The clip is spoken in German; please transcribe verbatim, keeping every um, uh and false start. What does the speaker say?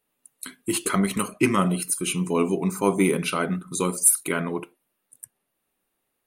Ich kann mich noch immer nicht zwischen Volvo und V W entscheiden, seufzt Gernot.